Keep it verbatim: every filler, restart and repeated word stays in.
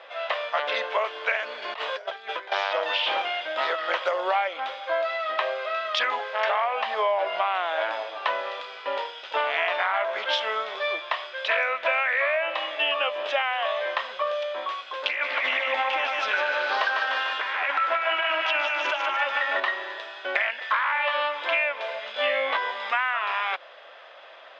I keep on bending social. Give me the right to call you all mine, and I'll be true till the ending of time. Give me your kisses and my little side, and I'll give you mine.